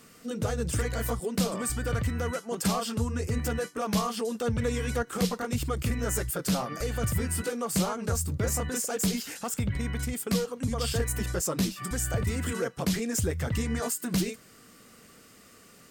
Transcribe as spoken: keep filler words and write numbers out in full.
Nimm deinen Track einfach runter. Du bist mit deiner Kinder-Rap-Montage nur eine Internetblamage und dein minderjähriger Körper kann nicht mal Kindersekt vertragen. Ey, was willst du denn noch sagen, dass du besser bist als ich? Hast gegen P B T verloren, überschätzt dich besser nicht. Du bist ein Depri-Rapper, Penis lecker, geh mir aus dem Weg.